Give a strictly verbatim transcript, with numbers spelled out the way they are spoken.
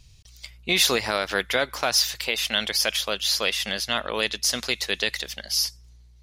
Usually, however, drug classification under such legislation is not related simply to addictiveness.